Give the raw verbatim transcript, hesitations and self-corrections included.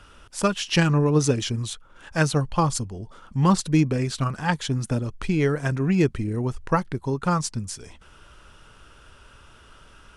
Such generalizations as are possible must be based on actions that appear and reappear with practical constancy.